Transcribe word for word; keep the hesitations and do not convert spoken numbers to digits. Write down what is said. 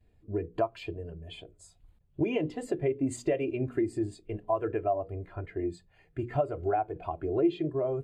reduction in emissions. We anticipate these steady increases in other developing countries because of rapid population growth